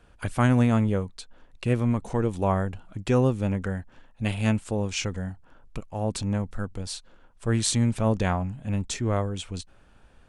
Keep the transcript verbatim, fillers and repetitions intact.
I finally unyoked, gave him a quart of lard, a gill of vinegar, and a handful of sugar, but all to no purpose, for he soon fell down, and in two hours was